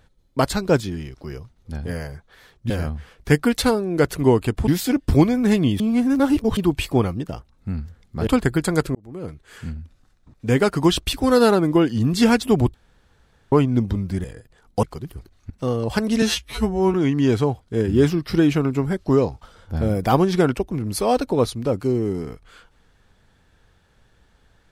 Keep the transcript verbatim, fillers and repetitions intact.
마찬가지고요. 네. 예. 예. 댓글창 같은 거 이렇게 뉴스를 보는 행위, 이해는 아이보기도 피곤합니다. 음, 맞아요. 댓글창 같은 거 보면 음. 내가 그것이 피곤하다라는 걸 인지하지도 못하고 있는 분들의 얻거든요. 어, 환기를 시켜보는 의미에서 예, 예술 큐레이션을 좀 했고요. 네. 예, 남은 시간을 조금 좀 써야 될 것 같습니다. 그